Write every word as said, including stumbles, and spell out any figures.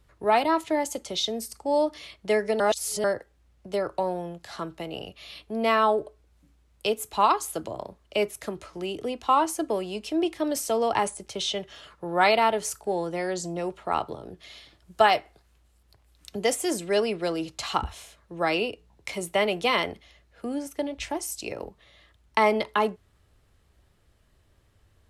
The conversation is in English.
Right after esthetician school, they're going to start their own company. Now, it's possible. It's completely possible. You can become a solo esthetician right out of school. There is no problem. But this is really, really tough, right? Because then again, who's going to trust you? And I